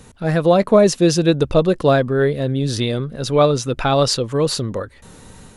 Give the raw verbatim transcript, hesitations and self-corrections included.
I have likewise visited the public library and museum, as well as the Palace of Rosenborg.